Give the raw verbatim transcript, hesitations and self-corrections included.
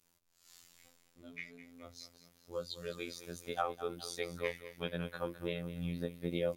Lust was released as the album's single, with an accompanying music video.